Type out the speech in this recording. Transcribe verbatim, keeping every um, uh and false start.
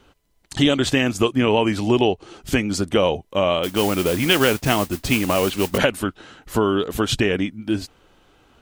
he understands the, you know, all these little things that go uh, go into that. He never had a talented team. I always feel bad for for for Stan. He, this,